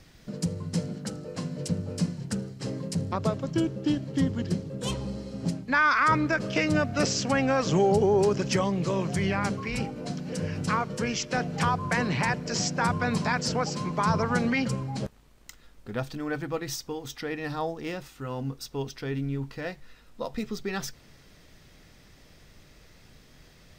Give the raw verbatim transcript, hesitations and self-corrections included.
Now I'm the king of the swingers, oh, the jungle V I P. I've reached the top and had to stop, and that's what's bothering me. Good afternoon everybody, Sports Trading Howl here from Sports Trading U K. A lot of people's been asking